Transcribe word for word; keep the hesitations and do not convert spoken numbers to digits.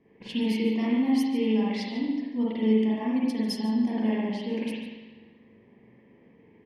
Sol·licitant un estil exempt ho acreditarà mitjançant declaració respectiva.